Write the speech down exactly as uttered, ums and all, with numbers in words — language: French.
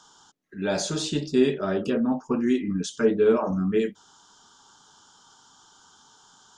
La société a également produit une Spyder nommée '.